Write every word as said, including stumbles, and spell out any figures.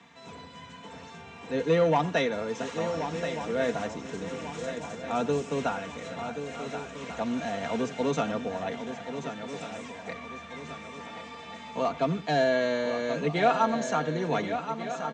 你你要揾地嚟去食，你要揾地，如果係大時段，啊都都大力嘅，啊都都大。咁誒、呃，我都我都上咗課啦，我都我都上咗課嘅。好啦，咁誒、呃，你記得啱啱殺咗啲維園？